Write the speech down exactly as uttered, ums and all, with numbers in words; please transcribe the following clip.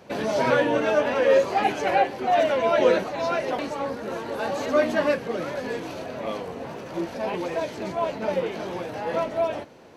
Straight ahead, please.